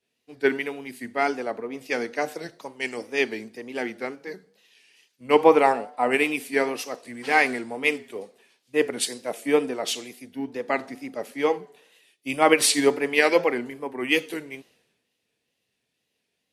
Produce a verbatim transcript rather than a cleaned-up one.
un término municipal de la provincia de Cáceres con menos de veinte mil habitantes, no podrán haber iniciado su actividad en el momento de presentación de la solicitud de participación y no haber sido premiado por el mismo proyecto en ningún